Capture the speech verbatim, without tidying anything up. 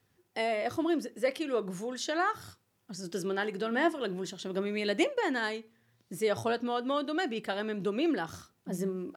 איך אומרים, זה, זה כאילו הגבול שלך, אז זאת הזמנה לגדול מעבר לגבול שלך, עכשיו גם עם ילדים בעיניי, זה יכול להיות מאוד מאוד דומה, בעיקר אם הם דומים לך, אז הם,